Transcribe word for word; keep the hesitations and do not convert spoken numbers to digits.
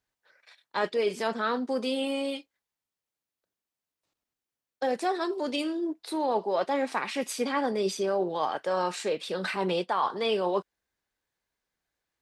啊，对，焦糖布丁呃，焦糖布丁做过，但是法式其他的那些，我的水平还没到。那个我